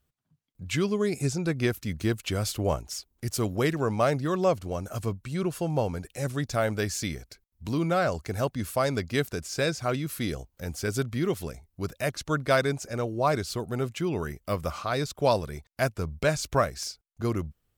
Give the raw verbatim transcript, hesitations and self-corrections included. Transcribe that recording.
Jewelry isn't a gift you give just once. It's a way to remind your loved one of a beautiful moment every time they see it. Blue Nile can help you find the gift that says how you feel and says it beautifully, with expert guidance and a wide assortment of jewelry of the highest quality at the best price. Go to